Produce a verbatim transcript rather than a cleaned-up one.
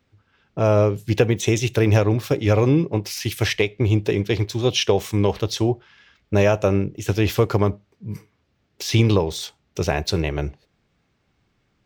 äh, Vitamin C sich drin herum verirren und sich verstecken hinter irgendwelchen Zusatzstoffen noch dazu, naja, dann ist natürlich vollkommen sinnlos, das einzunehmen.